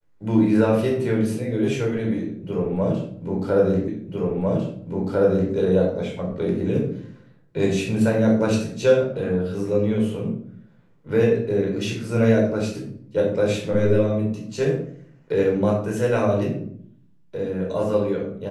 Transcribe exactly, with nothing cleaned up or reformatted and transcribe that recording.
Bu izafiyet teorisine göre şöyle bir durum var. Bu kara delik durum var. Bu kara deliklere yaklaşmakla ilgili. E, şimdi sen yaklaştıkça e, hızlanıyorsun ve e, ışık hızına yaklaştık yaklaşmaya devam ettikçe e, maddesel halin e, azalıyor.